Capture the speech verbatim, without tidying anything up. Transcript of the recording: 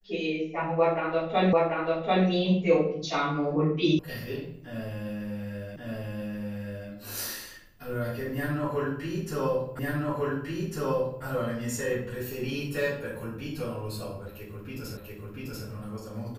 che stiamo guardando, attual- guardando attualmente o che ci hanno colpito. Ok, eh, eh, allora che mi hanno colpito, mi hanno colpito, allora le mie serie preferite, beh, colpito non lo so perché colpito, perché colpito sembra una cosa molto